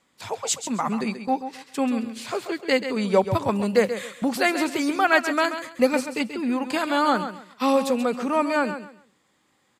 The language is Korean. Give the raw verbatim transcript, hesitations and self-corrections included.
서고 싶은 마음도 있고 좀 섰을 때 또 이 여파가 없는데 목사님 섰을 때 이만하지만 내가 섰을 때 또 이렇게 하면 아 정말 그러면